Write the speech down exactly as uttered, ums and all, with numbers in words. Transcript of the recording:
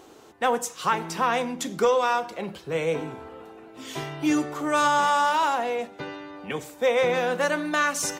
Now it's high time to go out and play. You cry, no fair that a mask